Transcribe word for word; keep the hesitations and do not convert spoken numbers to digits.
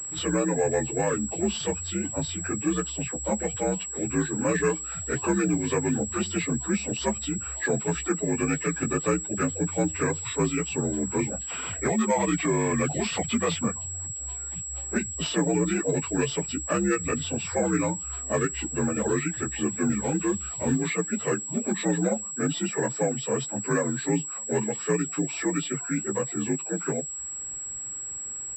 Cette semaine, on va avoir droit à une grosse sortie ainsi que deux extensions importantes pour deux jeux majeurs. Et comme les nouveaux abonnements PlayStation Plus sont sortis, je vais en profiter pour vous donner quelques détails pour bien comprendre quelle offre choisir selon vos besoins. Et on démarre avec euh, la grosse sortie de la semaine. Oui, ce vendredi, on retrouve la sortie annuelle de la licence Formule un avec, de manière logique, l'épisode deux mille vingt-deux, un nouveau chapitre avec beaucoup de changements, même si sur la forme ça reste un peu la même chose. On va devoir faire des tours sur des circuits et battre les autres concurrents.